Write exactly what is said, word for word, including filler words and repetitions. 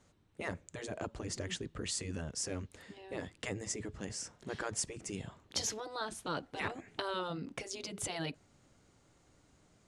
yeah, there's a, a place to actually pursue that. So, yeah. yeah, get in the secret place. Let God speak to you. Just one last thought, though, because yeah. um, you did say, like,